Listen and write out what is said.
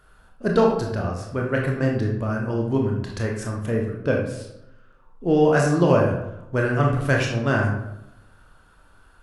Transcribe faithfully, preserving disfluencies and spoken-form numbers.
A doctor does when recommended by an old woman to take some favourite dose, or as a lawyer when an unprofessional man